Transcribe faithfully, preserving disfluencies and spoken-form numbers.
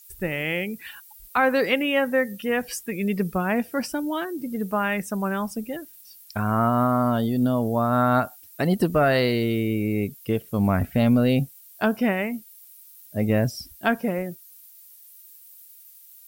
thing. Are there any other gifts that you need to buy for someone? Do you need to buy someone else a gift? Ah, you know what? I need to buy a gift for my family. Okay. I guess. Okay.